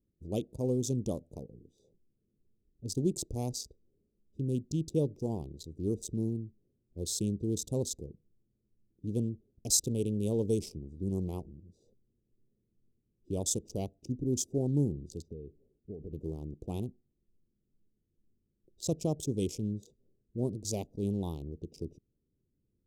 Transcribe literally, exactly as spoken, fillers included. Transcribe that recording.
light colors and dark colors. As the weeks passed, he made detailed drawings of the Earth's moon as seen through his telescope, even estimating the elevation of lunar mountains. He also tracked Jupiter's four moons as they orbited around the planet. Such observations weren't exactly in line with the Church.